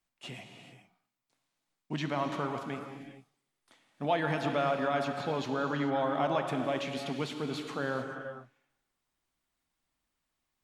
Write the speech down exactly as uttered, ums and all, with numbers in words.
King. Would you bow in prayer with me? And while your heads are bowed, your eyes are closed, wherever you are, I'd like to invite you just to whisper this prayer